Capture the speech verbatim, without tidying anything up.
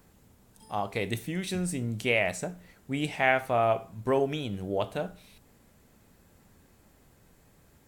Okay, diffusions in gas. We have uh, bromine, water.